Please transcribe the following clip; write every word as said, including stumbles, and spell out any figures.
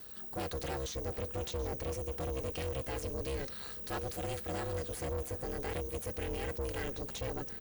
което трябваше да приключи на тридесет и първи декември тази година. Това потвърди в предаването Седмицата на Дарик вице-премиерът Миглена Плугчиева.